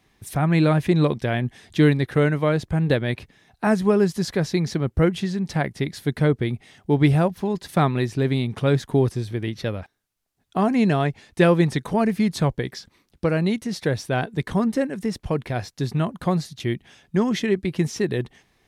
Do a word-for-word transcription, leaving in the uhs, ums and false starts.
family life in lockdown during the coronavirus pandemic, as well as discussing some approaches and tactics for coping, will be helpful to families living in close quarters with each other. Arnie and I delve into quite a few topics, but I need to stress that the content of this podcast does not constitute, nor should it be considered,